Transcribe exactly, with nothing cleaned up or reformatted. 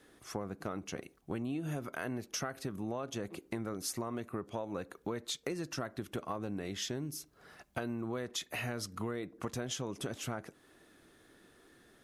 for the country. When you have an attractive logic in the Islamic Republic, which is attractive to other nations and which has great potential to attract